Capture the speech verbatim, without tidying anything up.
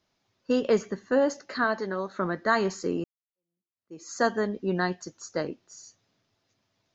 He is the first cardinal from a diocese in the southern United States.